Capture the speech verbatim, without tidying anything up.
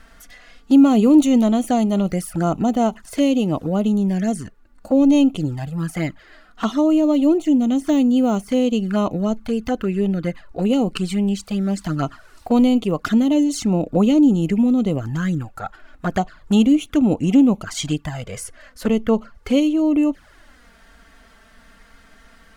今よんじゅうななさいなのですが、まだ生理が終わりにならず、更年期になりません。母親はよんじゅうななさいには生理が終わっていたというので、親を基準にしていましたが、更年期は必ずしも親に似るものではないのか、また似る人もいるのか知りたいです。それと低用量